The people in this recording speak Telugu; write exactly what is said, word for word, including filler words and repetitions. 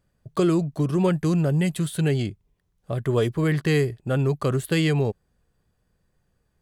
కుక్కలు గుర్రుమంటూ నన్నే చూస్తున్నాయి. అటువైపు వెళ్తే నన్ను కరుస్తాయేమో.